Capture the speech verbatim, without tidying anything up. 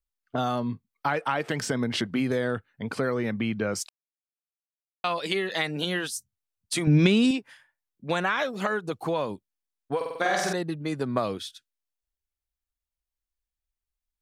Um, I, I think Simmons should be there, and clearly Embiid does. Oh, here and here's to me, when I heard the quote, what fascinated me the most